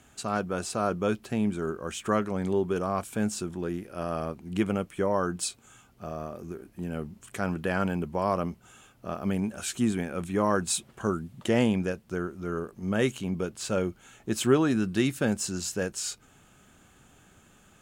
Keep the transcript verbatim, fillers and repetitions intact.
side by side. Both teams are, are struggling a little bit offensively, uh, giving up yards, uh, you know, kind of down in the bottom. Uh, I mean, excuse me, of yards per game that they're they're making. But so it's really the defenses that's